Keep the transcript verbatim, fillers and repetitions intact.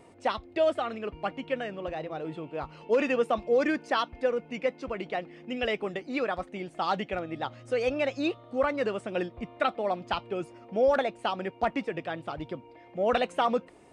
Chapters ആണ് നിങ്ങൾ പഠിക്കേണ്ടത് എന്നുള്ള കാര്യം ആലോചിച്ച് നോക്കുക. ഒരു ദിവസം ഒരു ചാപ്റ്റർ തികച്ചു പഠിക്കാൻ നിങ്ങളെ കൊണ്ട് ഈ ഒരു അവസ്ഥയിൽ സാധിക്കണമെന്നില്ല. സോ എങ്ങനെ ഈ കുറഞ്ഞ ദിവസങ്ങളിൽ ഇത്രത്തോളം ചാപ്റ്റേഴ്സ് മോഡൽ എക്സാമിന് പഠിച്ചെടുക്കാൻ സാധിക്കും? Model exam